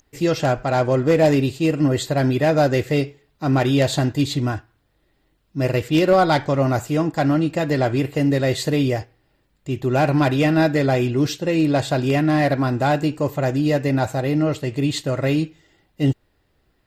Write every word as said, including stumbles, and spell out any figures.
preciosa para volver a dirigir nuestra mirada de fe a María Santísima. Me refiero a la coronación canónica de la Virgen de la Estrella, titular mariana de la ilustre y la saliana Hermandad y Cofradía de Nazarenos de Cristo Rey, en